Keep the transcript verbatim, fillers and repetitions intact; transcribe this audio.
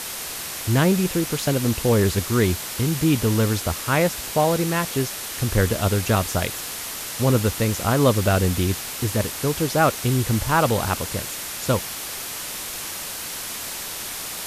ninety-three percent of employers agree Indeed delivers the highest quality matches compared to other job sites. One of the things I love about Indeed is that it filters out incompatible applicants. So